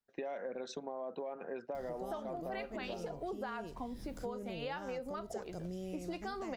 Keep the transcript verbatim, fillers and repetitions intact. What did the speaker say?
Erresuma batuan ez da gabon. São com frequência usados como se fossem a mesma coisa. Explicando